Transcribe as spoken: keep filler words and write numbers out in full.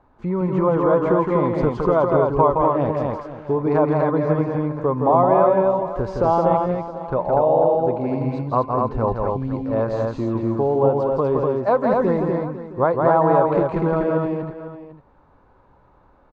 If you enjoy retro games, subscribe to Apartment X. We'll be having everything from Mario to Sonic to all the games up until P S two, full Let's Plays, everything. Right now we have Kid Chameleon.